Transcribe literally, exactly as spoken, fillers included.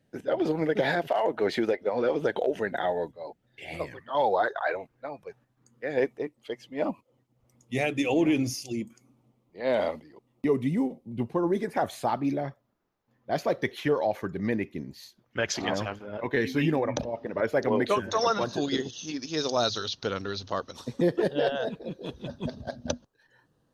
That was only like a half hour ago. She was like, no, that was like over an hour ago. Damn. I was like, oh, I, I don't know. But yeah, it, it fixed me up. You had the Odin sleep. Yeah. Yo, do you do Puerto Ricans have Sabila? That's like the cure-all for Dominicans. Mexicans uh, have that. Okay, so you know what I'm talking about. It's like a well, mix don't, of... Don't let him fool you. He, he has a Lazarus pit under his apartment.